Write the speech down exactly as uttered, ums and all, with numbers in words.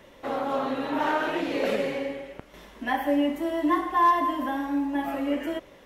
Ma feuille de n'a pas de vin, ma feuille de...